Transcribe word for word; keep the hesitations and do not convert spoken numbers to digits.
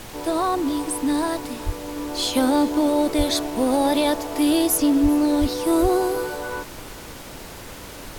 Хто міг знати, що будеш поряд ти зі мною?